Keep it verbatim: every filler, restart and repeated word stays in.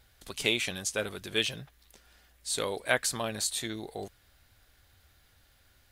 multiplication instead of a division. So x minus two over